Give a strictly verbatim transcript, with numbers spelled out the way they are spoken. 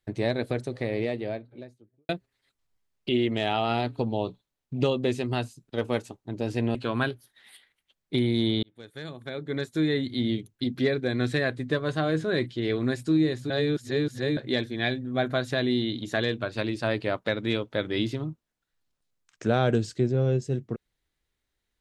cantidad de refuerzo que debía llevar la estructura y me daba como dos veces más refuerzo. Entonces no quedó mal. Y pues feo, feo que uno estudie y, y, y pierda. No sé, ¿a ti te ha pasado eso de que uno estudie, estudia, estudia, estudia, y al final va al parcial y, y sale del parcial y sabe que va perdido, perdidísimo? Claro, es que eso es el